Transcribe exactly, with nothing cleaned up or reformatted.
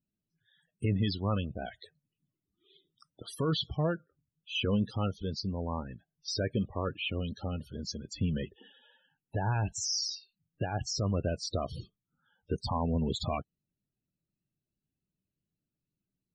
in his running back. The first part, showing confidence in the line. Second part, showing confidence in a teammate. That's, that's some of that stuff that Tomlin was talking